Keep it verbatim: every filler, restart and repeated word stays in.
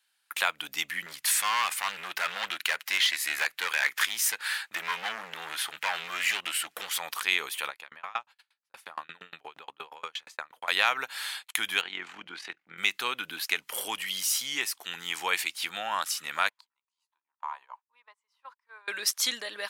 clap de début ni de fin, afin notamment de capter chez ces acteurs et actrices des moments où ils ne sont pas en mesure de se concentrer sur la caméra. Ça fait un nombre d'heures de rush assez incroyable. Que diriez-vous de cette méthode, de ce qu'elle produit ici? Est-ce qu'on y voit effectivement un cinéma qui par ailleurs? Oui, bah c'est sûr que le style d'Albert